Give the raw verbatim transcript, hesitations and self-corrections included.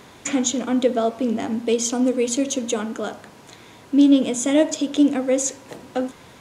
attention on developing them based on the research of John Gluck, meaning instead of taking a risk of